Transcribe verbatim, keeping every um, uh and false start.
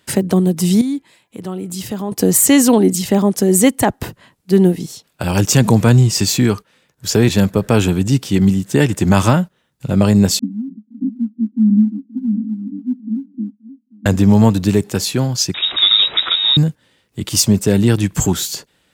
en fait, dans notre vie et dans les différentes saisons, les différentes étapes de nos vies. Alors, elle tient compagnie, c'est sûr. Vous savez, j'ai un papa, j'avais dit, qui est militaire, il était marin dans la marine nationale. Un des moments de délectation, c'est et qui se mettait à lire du Proust.